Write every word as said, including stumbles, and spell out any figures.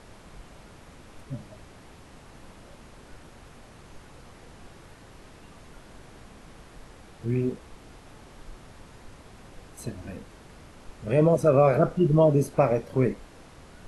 Oui, c'est vrai. Vraiment, ça va rapidement disparaître, oui.